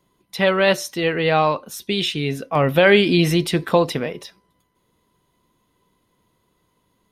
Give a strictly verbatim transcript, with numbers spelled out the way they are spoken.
Terrestrial species are very easy to cultivate.